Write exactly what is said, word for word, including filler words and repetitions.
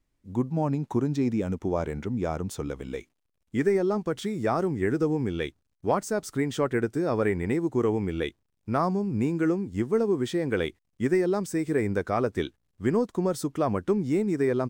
Good morning குறுஞ்செய்தி அனுப்புவார் என்றும் யாரும் சொல்லவில்லை. இதையெல்லாம் பற்றி யாரும் எழுதவும் இல்லை. வாட்ஸ்ஆப் ஸ்கிரீன்ஷாட் எடுத்து அவரை நினைவு கூறவும் இல்லை. நாமும் நீங்களும் இவ்வளவு விஷயங்களை இதையெல்லாம் செய்கிற இந்த காலத்தில் வினோத்குமார் சுக்லா மட்டும் ஏன் இதையெல்லாம்